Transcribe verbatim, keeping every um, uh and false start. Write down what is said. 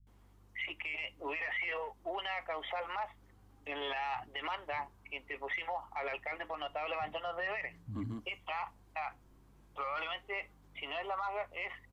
Así que hubiera sido una causal más en la demanda que interpusimos al alcalde por notable abandono de deberes. Uh-huh. Esta, esta probablemente, si no es la más, es